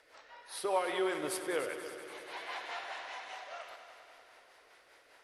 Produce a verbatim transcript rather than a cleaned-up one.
So are you in the spirit.